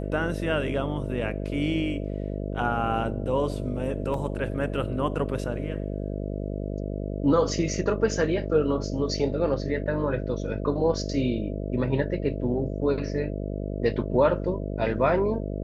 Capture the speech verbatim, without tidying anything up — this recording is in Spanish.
distancia, digamos, de aquí a dos, me- dos o tres metros, ¿no tropezaría? No, sí, sí tropezarías, pero no, no siento que no sería tan molestoso. Es como si, imagínate que tú fuese de tu cuarto al baño